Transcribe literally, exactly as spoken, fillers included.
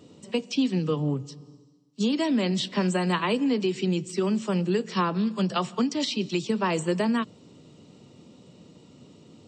Perspektiven beruht. Jeder Mensch kann seine eigene Definition von Glück haben und auf unterschiedliche Weise danach